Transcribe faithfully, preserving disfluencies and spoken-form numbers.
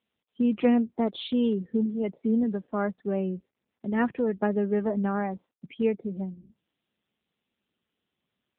He dreamt that she, whom he had seen in the forest ways, and afterward by the river Anaurus, appeared to him.